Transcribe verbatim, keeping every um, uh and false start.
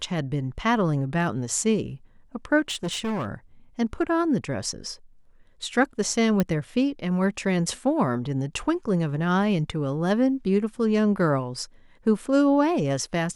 had been paddling about in the sea, approached the shore and put on the dresses, struck the sand with their feet, and were transformed in the twinkling of an eye into eleven beautiful young girls, who flew away as fast